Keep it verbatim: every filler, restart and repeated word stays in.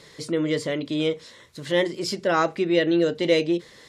इसने मुझे सेंड किए हैं। तो फ्रेंड्स इसी तरह आपकी भी अर्निंग होती रहेगी।